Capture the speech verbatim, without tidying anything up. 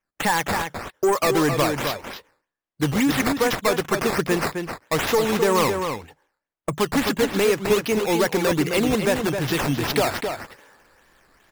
tax, or other advice. The views expressed by the participants are solely their own. A participant may have taken or recommended any investment position discussed.